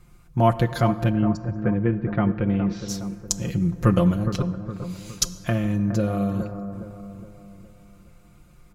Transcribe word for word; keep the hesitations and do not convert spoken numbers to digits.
MarTech companies, sustainability companies, um, predominantly. And uh,